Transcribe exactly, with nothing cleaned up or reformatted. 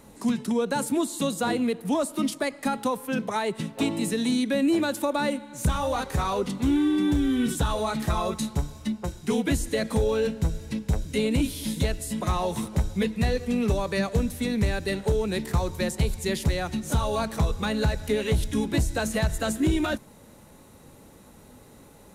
Kultur, das muss so sein, mit Wurst und Speck, Kartoffelbrei, geht diese Liebe niemals vorbei. Sauerkraut, mmm, Sauerkraut, du bist der Kohl, den ich jetzt brauch. Mit Nelken, Lorbeer und viel mehr, denn ohne Kraut wär's echt sehr schwer. Sauerkraut, mein Leibgericht, du bist das Herz, das niemals...